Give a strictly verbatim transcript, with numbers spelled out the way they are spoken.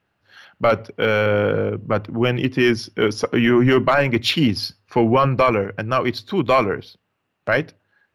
But uh, but when it is uh, so you you're buying a cheese for one dollar and now it's two dollars, right?